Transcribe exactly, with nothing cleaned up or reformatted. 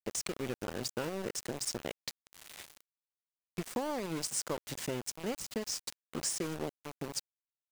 Let's get rid of those though. Let's go select. Before I use the sculpted fence, let's just see what happens